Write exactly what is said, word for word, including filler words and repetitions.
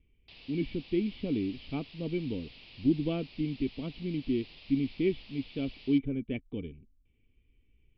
উনিশশো তেইশ সালের সাত নভেম্বর বুধবার তিনটে পাঁচ মিনিটে তিনি শেষ নিঃশ্বাস ওইখানে ত্যাগ করেন।